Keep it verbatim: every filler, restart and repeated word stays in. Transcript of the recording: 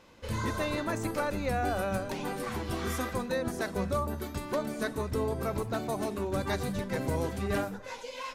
E tem mais se clarear. O sanfoneiro se acordou, se acordou pra botar forró no ar, que a gente quer forrofiar.